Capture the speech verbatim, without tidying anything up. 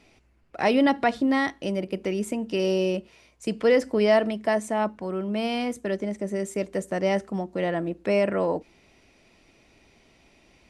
Hay una página en la que te dicen que si puedes cuidar mi casa por un mes, pero tienes que hacer ciertas tareas como cuidar a mi perro